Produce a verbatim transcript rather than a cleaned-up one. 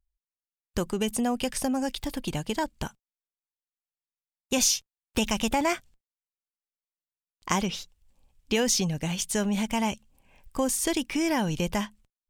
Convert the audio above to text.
特別なお客様が来た時だけだった。よし、出かけたな。ある日、両親の外出を見計らい、こっそりクーラーを入れた。